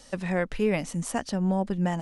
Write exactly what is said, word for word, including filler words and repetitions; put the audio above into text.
of her appearance in such a morbid manner.